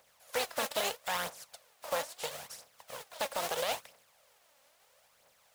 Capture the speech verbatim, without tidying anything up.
frequently asked questions. Click on the link